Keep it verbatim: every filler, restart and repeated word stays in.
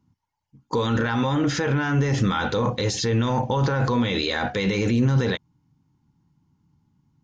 Con Ramón Fernández Mato estrenó otra comedia, Peregrino de la Infancia.